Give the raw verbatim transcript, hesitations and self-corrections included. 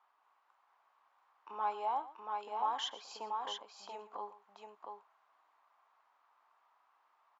моя моя Маша Симпл Димпл